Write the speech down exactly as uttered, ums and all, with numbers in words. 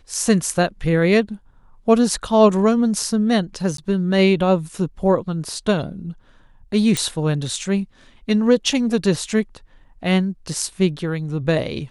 Since that period, what is called Roman cement has been made of the Portland stone, a useful industry, enriching the district and disfiguring the bay.